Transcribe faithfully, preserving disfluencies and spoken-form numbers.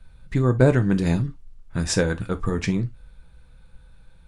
"You are better, madame?" I said, approaching.